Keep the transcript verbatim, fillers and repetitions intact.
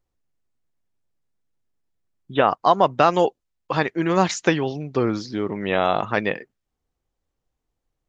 Ya ama ben o hani üniversite yolunu da özlüyorum ya. Hani